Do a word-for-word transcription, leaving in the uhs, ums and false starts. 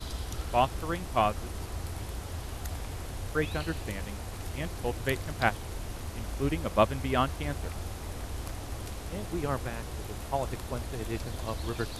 fostering causes, great understanding, and cultivate compassion, including above and beyond cancer. And we are back with the Politics Wednesday edition of River